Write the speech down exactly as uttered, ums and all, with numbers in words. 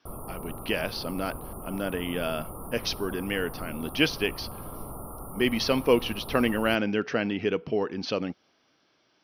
I would guess. I'm not I'm not a uh, expert in maritime logistics. Maybe some folks are just turning around and they're trying to hit a port in southern